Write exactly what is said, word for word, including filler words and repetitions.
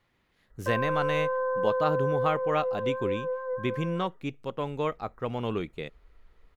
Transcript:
যেনে মানে বতাহ-ধুমুহাৰ পৰা আদি কৰি বিভিন্ন কীট-পতংগৰ আক্ৰমণলৈকে